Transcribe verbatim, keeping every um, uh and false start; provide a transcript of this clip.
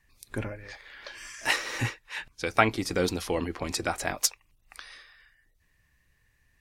Good idea. So thank you to those in the forum who pointed that out.